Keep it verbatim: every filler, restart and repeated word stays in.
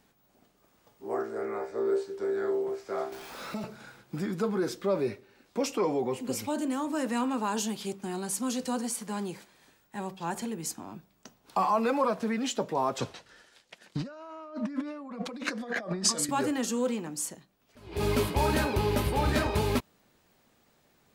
Možda nas odvesti do njegovog stana. V dobre sprave. Pošto je ovo, gospođo? Gospodine, ovo je veoma važno i hitno. Jel nas možete odvesti do njih? Evo, platili bismo vam. A ne morate vi ništa plaćati. Ja, divi eura, pa nikad vakav nisam vidio. Gospodine, žuri nam se.